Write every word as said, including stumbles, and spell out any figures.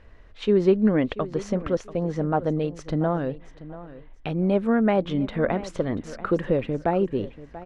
She was ignorant of the simplest things a mother needs to know, and never imagined her abstinence could hurt her baby.